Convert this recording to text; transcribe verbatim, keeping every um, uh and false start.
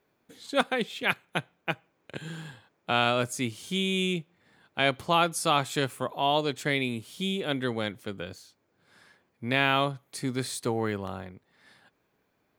uh, let's see. He, I applaud Sasha for all the training he underwent for this. Now to the storyline.